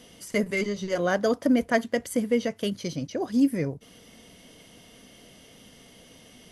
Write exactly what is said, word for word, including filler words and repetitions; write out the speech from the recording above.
cerveja gelada, a outra metade bebe cerveja quente, gente. É horrível.